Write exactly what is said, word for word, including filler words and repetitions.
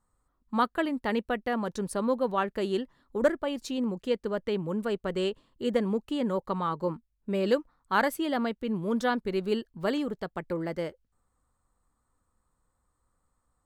மக்களின் தனிப்பட்ட மற்றும் சமூக வாழ்க்கையில் உடற்பயிற்சியின் முக்கியத்துவத்தை முன்வைப்பதே இதன் முக்கிய நோக்கமாகும், மேலும் அரசியலமைப்பின் மூன்றாம் பிரிவில் வலியுறுத்தப்பட்டுள்ளது.